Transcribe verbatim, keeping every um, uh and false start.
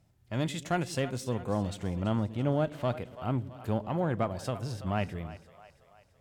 And then she's trying to save this little girl in this dream, and I'm like, you know what? Fuck it. I'm go- I'm worried about myself. This is my dream.